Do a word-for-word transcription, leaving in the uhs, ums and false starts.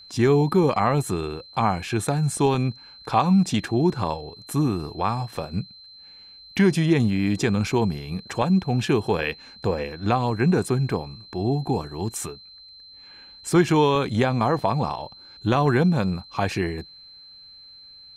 九个儿子二十三孙，扛起锄头自挖坟。这句谚语就能说明传统社会对老人的尊重不过如此。虽说养儿防老，老人们还是